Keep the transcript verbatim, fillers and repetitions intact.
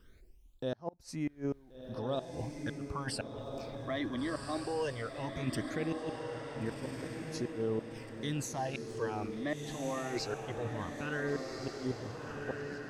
It helps you grow as a person, right? When you're humble and you're open to criticism, you're open to insight from mentors or people who are better than you,